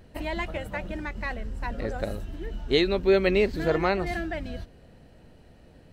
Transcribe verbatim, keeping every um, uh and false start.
Sí, a la que está aquí en McAllen. Saludos. Y ellos no pudieron venir, sus no, hermanos. No pudieron venir.